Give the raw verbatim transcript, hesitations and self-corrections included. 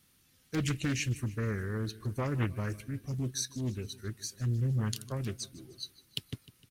Education for Bear is provided by three public school districts and numerous private schools.